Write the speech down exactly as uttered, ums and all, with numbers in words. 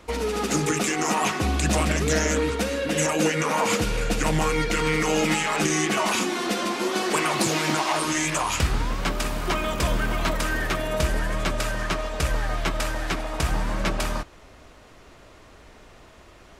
The beginner, keep on the game, me a winner. Your man them know me a leader. When I come in the arena. When I come in the arena.